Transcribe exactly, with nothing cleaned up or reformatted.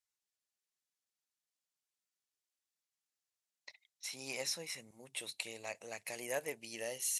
Sí, eso dicen muchos, que la la calidad de vida es